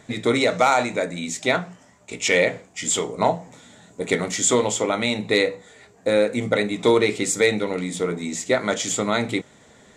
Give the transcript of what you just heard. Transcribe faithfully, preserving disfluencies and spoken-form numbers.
L'editoria valida di Ischia, che c'è, ci sono, perché non ci sono solamente eh, imprenditori che svendono l'isola di Ischia, ma ci sono anche